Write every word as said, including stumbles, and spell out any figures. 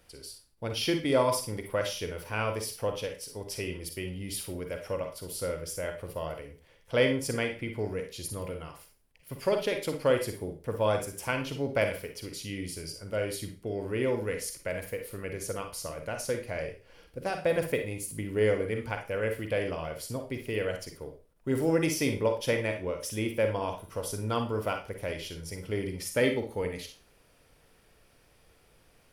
One should be asking the question of how this project or team is being useful with their product or service they are providing. Claiming to make people rich is not enough. If a project or protocol provides a tangible benefit to its users and those who bore real risk benefit from it as an upside, that's okay. But that benefit needs to be real and impact their everyday lives, not be theoretical. We've already seen blockchain networks leave their mark across a number of applications, including stablecoin